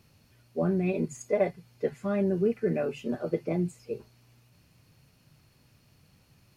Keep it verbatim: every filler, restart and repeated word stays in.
One may instead define the weaker notion of a density.